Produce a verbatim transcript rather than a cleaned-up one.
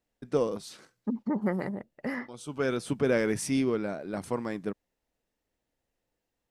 de todos. Como súper, súper agresivo la, la forma de interpretar.